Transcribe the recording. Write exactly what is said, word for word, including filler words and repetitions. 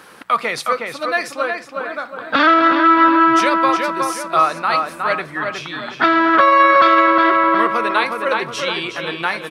Okay, so for, okay, for the next lick, next lick, jump up jump to this uh, ninth uh, fret of your G. We're going to play the ninth fret of the G and the ninth